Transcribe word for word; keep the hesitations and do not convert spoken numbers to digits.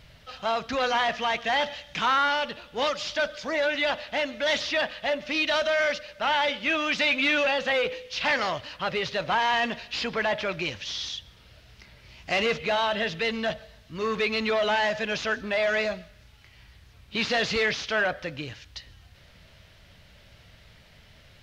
Uh, to a life like that, God wants to thrill you and bless you and feed others by using you as a channel of His divine supernatural gifts. And if God has been moving in your life in a certain area, He says here, stir up the gift.